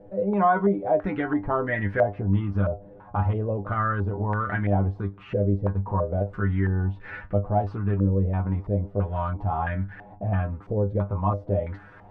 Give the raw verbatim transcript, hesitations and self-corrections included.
you know, every I think every car manufacturer needs a, a halo car, as it were. I mean, obviously Chevy's had the Corvette for years, but Chrysler didn't really have anything for a long time, and Ford's got the Mustang.